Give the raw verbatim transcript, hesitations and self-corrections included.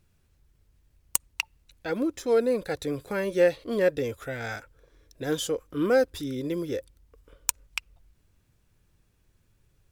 Amutuo ne nkatenkwan yɛ nyɛ den koraa, nanso mmaa pii nim yɛ.